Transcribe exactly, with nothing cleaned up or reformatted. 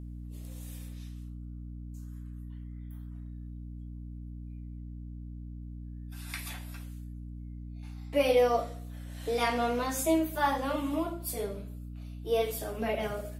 Pero la mamá se enfadó mucho y el sombrero